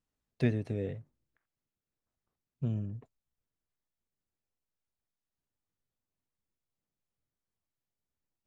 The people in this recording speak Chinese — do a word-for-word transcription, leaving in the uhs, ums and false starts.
对对对，嗯，